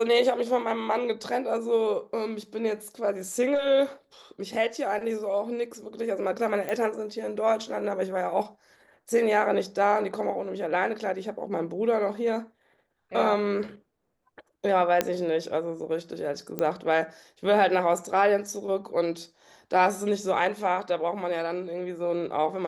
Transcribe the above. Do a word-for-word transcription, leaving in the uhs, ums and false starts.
Nee, ich habe mich von meinem Mann getrennt, also ähm, ich bin jetzt quasi Single. Mich hält hier eigentlich so auch nichts wirklich. Also mal klar, meine Eltern sind hier in Deutschland, aber ich war ja auch zehn Jahre nicht da und die kommen auch ohne mich alleine klar. Ich habe auch meinen Bruder noch hier. Ja. Ähm, ja, weiß ich nicht, also so richtig, ehrlich gesagt, weil ich will halt nach Australien zurück und da ist es nicht so einfach. Da braucht man ja dann irgendwie so ein, auch wenn